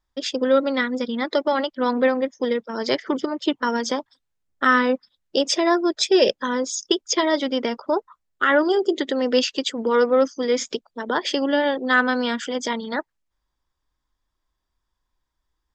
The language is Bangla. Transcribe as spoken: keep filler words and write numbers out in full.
সেগুলোর আমি নাম জানি না, তবে অনেক রং বেরঙের ফুলের পাওয়া যায়, সূর্যমুখীর পাওয়া যায়। আর এছাড়া হচ্ছে আহ স্টিক ছাড়া যদি দেখো, আড়ঙেও কিন্তু তুমি বেশ কিছু বড় বড় ফুলের স্টিক পাবা, সেগুলোর নাম আমি আসলে জানি না।